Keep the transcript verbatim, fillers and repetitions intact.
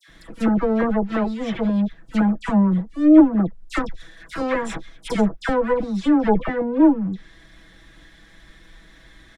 Although my username, my own name. Alas, it is already you that I knew.